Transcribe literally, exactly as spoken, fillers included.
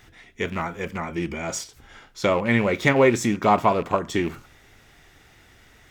if not if not the best. So anyway, can't wait to see Godfather Part two.